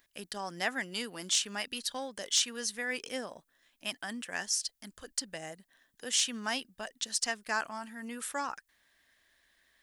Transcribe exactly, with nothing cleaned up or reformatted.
A doll never knew when she might be told that she was very ill, and undressed and put to bed, though she might but just have got on her new frock.